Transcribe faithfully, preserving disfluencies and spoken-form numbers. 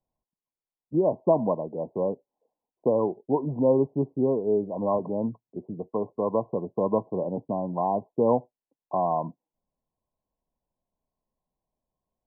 Yeah, somewhat, I guess, right? So what we've noticed this year is, I mean, again, this is the first Starbucks, so the Starbucks for the N S nine Live still. Um,